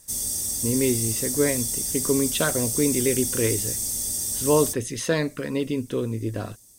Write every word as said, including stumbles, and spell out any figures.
Nei mesi seguenti ricominciarono quindi le riprese, svoltesi sempre nei dintorni di Dallas.